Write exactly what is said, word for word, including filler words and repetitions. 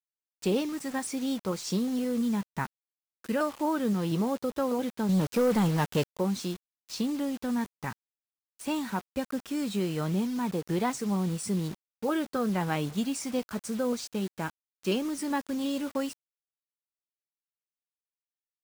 ジェームズがスリーと親友になった。クローホールの妹とウォルトンの兄弟が結婚し、親類となった。せんはっぴゃくきゅうじゅうよねんまでグラスゴーに住み、ウォルトンらがイギリスで活動していた、ジェームズ・マクニール・ホイ